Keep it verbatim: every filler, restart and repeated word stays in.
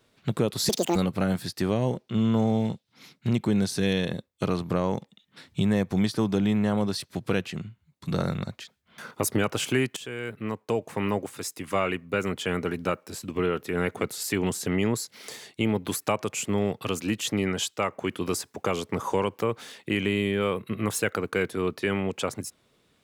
на която всички искаме да направим фестивал, но никой не се е разбрал и не е помислил дали няма да си попречим по даден начин. А смяташ ли, че на толкова много фестивали, без значение дали датите се дублират или не, което със сигурност е минус, има достатъчно различни неща, които да се покажат на хората, или навсякъде, където да отидем, участниците